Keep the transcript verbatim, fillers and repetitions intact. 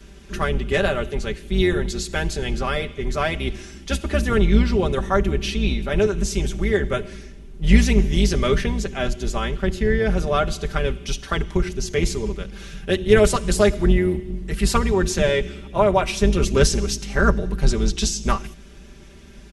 trying to get at are things like fear and suspense and anxiety, anxiety, just because they're unusual and they're hard to achieve. I know that this seems weird, but using these emotions as design criteria has allowed us to kind of just try to push the space a little bit. It, you know, it's like, it's like when you, if you, somebody were to say, oh, I watched Schindler's List and it was terrible because it was just not